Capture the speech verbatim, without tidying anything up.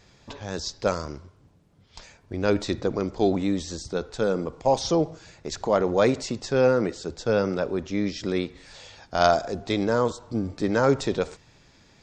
has done. We noted that when Paul uses the term apostle, it's quite a weighty term. It's a term that would usually uh, denounce, denoted a